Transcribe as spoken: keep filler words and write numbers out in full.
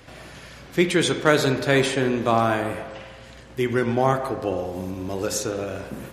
Features a presentation by the remarkable Melissa